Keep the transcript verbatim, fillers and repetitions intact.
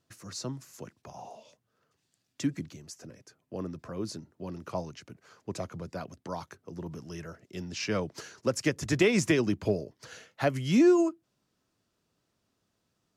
for some football. Two good games tonight, one in the pros and one in college, but we'll talk about that with Brock a little bit later in the show. Let's get to today's daily poll. Have you